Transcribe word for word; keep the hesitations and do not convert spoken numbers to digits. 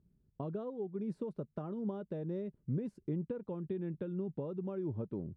અગાઉ ઓગણીસો સત્તાણુંમાં તેને મિસ ઇન્ટરકોન્ટિનેન્ટલનું પદ મળ્યું હતું.